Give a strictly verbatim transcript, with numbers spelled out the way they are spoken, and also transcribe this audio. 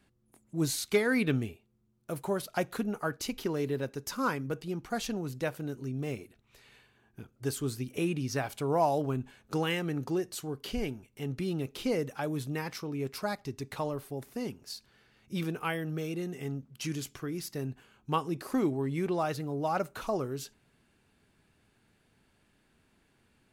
was scary to me. Of course, I couldn't articulate it at the time, but the impression was definitely made. This was the eighties after all, when glam and glitz were king, and being a kid, I was naturally attracted to colorful things. Even Iron Maiden and Judas Priest and Motley Crue were utilizing a lot of colors